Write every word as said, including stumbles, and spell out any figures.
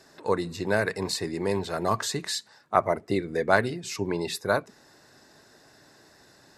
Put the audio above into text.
Originar en sediments anòxics a partir de bari subministrat.